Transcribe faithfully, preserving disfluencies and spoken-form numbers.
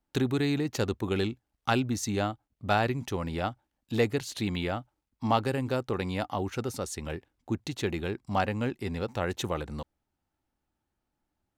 ത്രിപുരയിലെ ചതുപ്പുകളിൽ അൽബിസിയ, Barringtonia, Lagerstroemia, Macaranga തുടങ്ങിയ ഔഷധസസ്യങ്ങൾ, കുറ്റിച്ചെടികൾ, മരങ്ങൾ എന്നിവ തഴച്ചുവളരുന്നു.